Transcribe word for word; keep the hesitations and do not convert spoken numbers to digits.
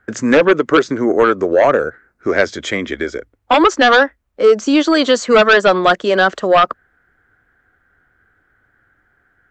It's never the person who ordered the water who has to change it, is it? Almost never. It's usually just whoever is unlucky enough to walk